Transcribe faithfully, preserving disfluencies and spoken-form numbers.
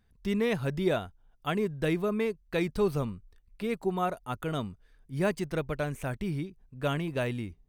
तिने हदिया आणि दैवमे कैथोझम के. कुमार आकणम ह्या चित्रपटांसाठीही गाणी गायली.